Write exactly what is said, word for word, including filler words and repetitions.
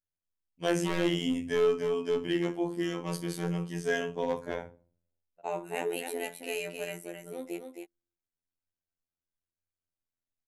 Mas e aí deu, deu, deu briga porque algumas pessoas não quiseram colocar. Obviamente, né? Porque eu, por exemplo, não tenho.